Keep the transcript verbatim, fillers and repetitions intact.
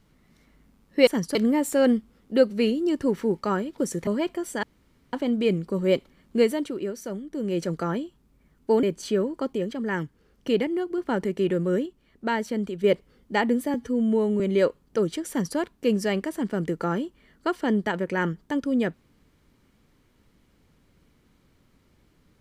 Huyện sản xuất Nga Sơn được ví như thủ phủ cói của xứ Thanh. Hầu hết các xã ven biển của huyện, người dân chủ yếu sống từ nghề trồng cói. Vốn đệt chiếu có tiếng trong làng, khi đất nước bước vào thời kỳ đổi mới, bà Trần Thị Việt đã đứng ra thu mua nguyên liệu, tổ chức sản xuất, kinh doanh các sản phẩm từ cói, góp phần tạo việc làm, tăng thu nhập